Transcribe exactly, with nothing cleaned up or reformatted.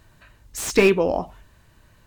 stable.